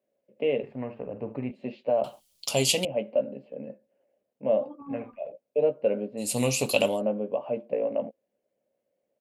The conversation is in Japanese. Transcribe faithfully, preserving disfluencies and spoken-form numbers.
で、その人が独立した会社に入ったんですよね。まあ、なんか、それだったら別にその人から学べば入ったようなも